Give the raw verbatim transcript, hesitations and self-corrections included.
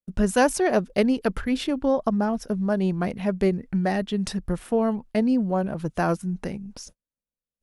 The possessor of any appreciable amount of money might have been imagined to perform any one of a thousand things.